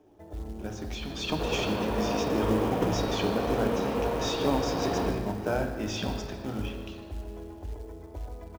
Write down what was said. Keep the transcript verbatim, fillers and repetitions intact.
La section scientifique consistait à regrouper les sections mathématiques, sciences expérimentales et sciences technologiques.